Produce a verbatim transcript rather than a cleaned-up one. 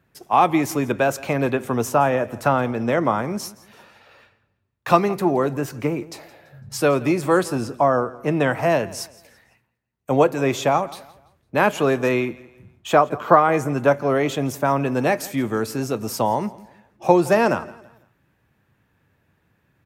obviously the best candidate for Messiah at the time in their minds, coming toward this gate. So these verses are in their heads. And what do they shout? Naturally, they shout the cries and the declarations found in the next few verses of the psalm. Hosanna!